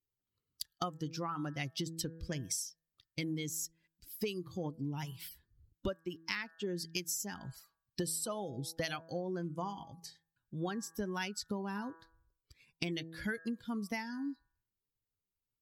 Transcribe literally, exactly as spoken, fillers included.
of the drama that just took place in this thing called life. But the actors itself, the souls that are all involved, once the lights go out and the curtain comes down,